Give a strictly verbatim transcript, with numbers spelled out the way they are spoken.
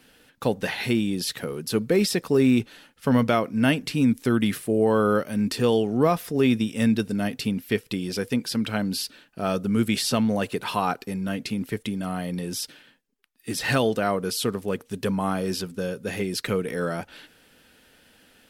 called the Hays Code. So basically, from about nineteen thirty-four until roughly the end of the nineteen fifties, I think sometimes uh, the movie Some Like It Hot in nineteen fifty-nine is is held out as sort of like the demise of the, the Hays Code era.